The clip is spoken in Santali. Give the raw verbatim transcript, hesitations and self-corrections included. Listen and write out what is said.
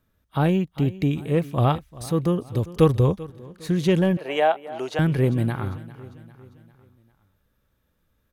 ᱟᱭ ᱴᱤ ᱴᱤ ᱮᱯᱷ ᱟᱜ ᱥᱚᱫᱚᱨ ᱫᱚᱯᱛᱚᱨ ᱫᱚ ᱥᱩᱭᱡᱟᱨᱞᱮᱸᱰ ᱨᱮᱭᱟᱜ ᱞᱩᱡᱟᱱ ᱨᱮ ᱢᱮᱱᱟᱜᱼᱟ ᱾